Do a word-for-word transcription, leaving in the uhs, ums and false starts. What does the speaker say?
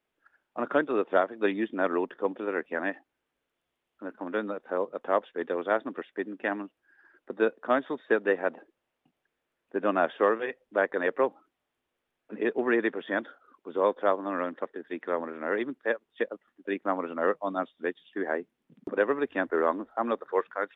On account of the traffic, they're using that road to come to Letterkenny. And they're coming down at a top speed. I was asking them for speeding cameras. But the council said they had they done a survey back in April. And over eighty percent was all travelling around fifty-three kilometres an hour. Even fifty-three kilometres an hour on that stretch is too high. But everybody can't be wrong. I'm not the first council